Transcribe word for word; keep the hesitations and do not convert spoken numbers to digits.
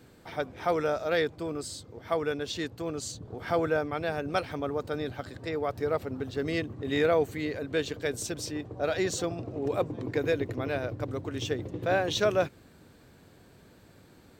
حول راية تونس وحول نشيد تونس وحول معناها الملحمة الوطنية الحقيقية واعترافا بالجميل اللي يراو في الباجي قائد السبسي رئيسهم وأب كذلك معناها قبل كل شيء. فإن شاء الله